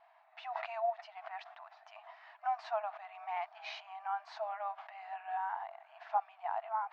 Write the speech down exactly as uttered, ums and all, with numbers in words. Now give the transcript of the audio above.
più che utile per tutti, non solo per i medici, non solo per uh, i familiari, ma